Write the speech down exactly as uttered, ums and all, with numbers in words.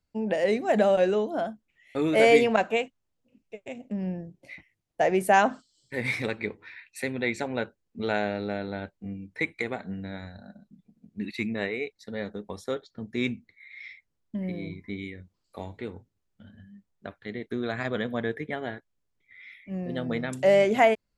để ý ngoài đời luôn hả? Ừ, tại Ê vì nhưng mà cái, cái ừ. Tại vì sao? thế là kiểu xem cái đấy xong là là là là ừ, thích cái bạn à, nữ chính đấy, cho nên là tôi có search thông tin. Ừ. Thì thì có kiểu à, đọc thấy đề tư là hai bạn ấy ngoài đời thích nhau là Ừ. yêu nhau mấy năm. Ê hay